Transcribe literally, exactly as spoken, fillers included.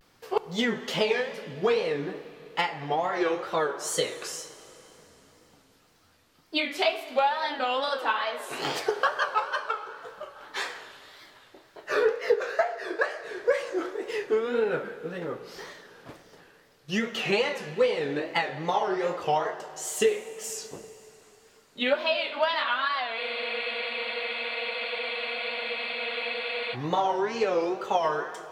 You can't win at Mario Kart six. You taste well in bolo ties. no, no, no, no. You can't win at Mario Kart six. You hate when I... Mario Kart